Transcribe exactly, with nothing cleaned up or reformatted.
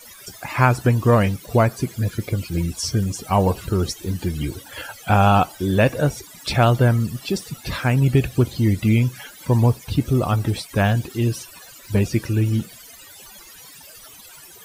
has been growing quite significantly since our first interview. Uh, let us tell them just a tiny bit what you're doing. From what people understand is basically